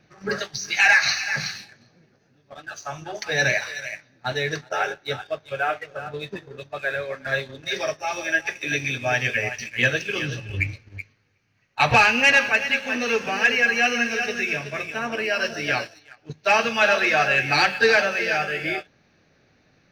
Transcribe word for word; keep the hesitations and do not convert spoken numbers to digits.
പിടിച്ച മുസ്ലിയാരാ പറഞ്ഞ സംഭവം വേറെയാ. അതെടുത്താൽ എപ്പോ തൊലാഖ് സംഭവിച്ച് കുടുംബകലഹം ഉണ്ടായി ഒന്നീ ഭർത്താവ് കിണറ്റില്ലെങ്കിൽ ഭാര്യ കയറ്റി ഏതെങ്കിലും ഒന്ന് സംഭവിക്കും. അപ്പൊ അങ്ങനെ പറ്റിക്കുന്നത് ഭാര്യ അറിയാതെ നിങ്ങൾക്ക് ചെയ്യാം, ഭർത്താവ് അറിയാതെ ചെയ്യാം, ഉസ്താദുമാരറിയാതെ, നാട്ടുകാരറിയാതെ,